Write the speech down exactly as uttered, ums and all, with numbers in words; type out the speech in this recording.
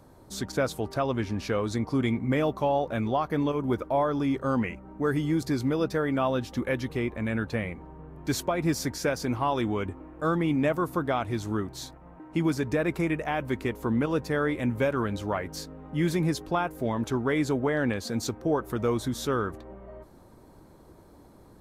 Successful television shows including Mail Call and Lock and Load with R. Lee Ermey, where he used his military knowledge to educate and entertain. Despite his success in Hollywood, Ermey never forgot his roots. He was a dedicated advocate for military and veterans' rights, using his platform to raise awareness and support for those who served.